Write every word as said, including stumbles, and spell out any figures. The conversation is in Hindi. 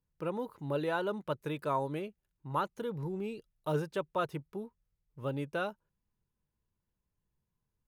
प्रमुख मलयालम पत्रिकाओं में मातृभूमि अझचप्पाथिप्पु, वनिता